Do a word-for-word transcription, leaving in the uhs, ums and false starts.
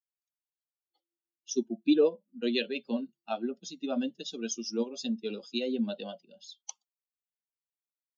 Su pupilo, Roger Bacon, habló positivamente sobre sus logros en teología y en matemáticas.